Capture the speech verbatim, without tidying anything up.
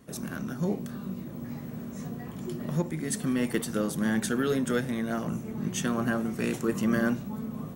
Man, I hope I hope you guys can make it to those, man, because I really enjoy hanging out and chilling, having a vape with you, man.